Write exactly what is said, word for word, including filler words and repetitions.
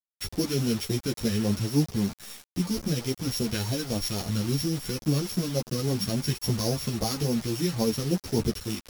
sprudelnden Schwefelquellen untersuchen. Die guten Ergebnisse der Heilwasseranalysen führten neunzehnhundertneunundzwanzig zum Bau von Bade- und Dosierhäusern mit Kurbetrieb.